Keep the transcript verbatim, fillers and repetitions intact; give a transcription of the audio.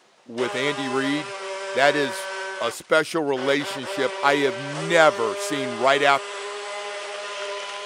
with Andy Reid, that is a special relationship I have never seen right after.